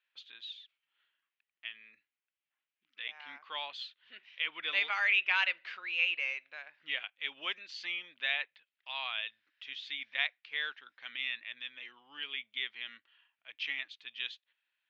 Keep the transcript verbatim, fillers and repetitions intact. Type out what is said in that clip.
justice, and they yeah. can cross. It would. They've already got him created. Yeah, it wouldn't seem that odd to see that character come in, and then they really give him a chance to just